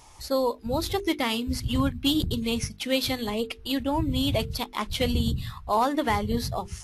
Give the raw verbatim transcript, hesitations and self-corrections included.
So most of the times you would be in a situation like you don't need actually all the values of